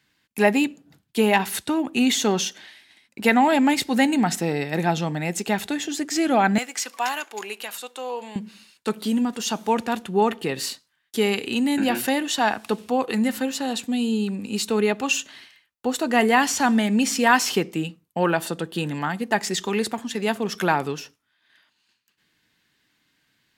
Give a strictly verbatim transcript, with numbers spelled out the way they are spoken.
Δηλαδή και αυτό ίσως, και εννοώ εμείς που δεν είμαστε εργαζόμενοι, έτσι, και αυτό ίσως δεν ξέρω, ανέδειξε πάρα πολύ και αυτό το, το κίνημα του support art workers. Και είναι ενδιαφέρουσα, mm-hmm. το, ενδιαφέρουσα ας πούμε, η, η ιστορία, πώς, πώς το αγκαλιάσαμε εμείς οι άσχετοι όλο αυτό το κίνημα. Κοιτάξτε, δυσκολίες υπάρχουν σε διάφορους κλάδους.